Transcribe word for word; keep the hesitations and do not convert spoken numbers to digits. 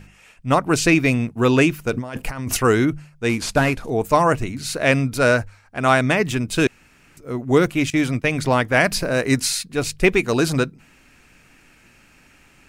not receiving relief that might come through the state authorities, and uh, and I imagine too, work issues and things like that. Uh, it's just typical, isn't it?